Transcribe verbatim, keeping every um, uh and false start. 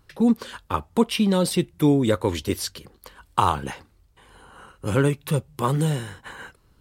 a počínal si tu jako vždycky. Ale, hleďte, pane,